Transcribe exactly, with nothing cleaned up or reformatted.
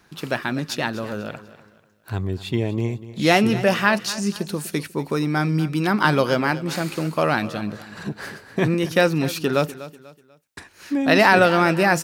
که به همه چی علاقه دارم. همه چی یعنی؟ یعنی به هر چیزی که تو فکر بکنی من میبینم علاقه‌مند میشم که اون کار رو انجام بدم. این یکی از مشکلات. ولی علاقه‌مندی از